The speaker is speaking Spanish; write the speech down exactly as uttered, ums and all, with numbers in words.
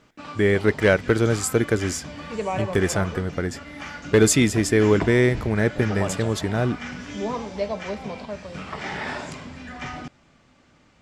de recrear personas históricas es interesante, me parece. Pero sí, se, se vuelve como una dependencia emocional.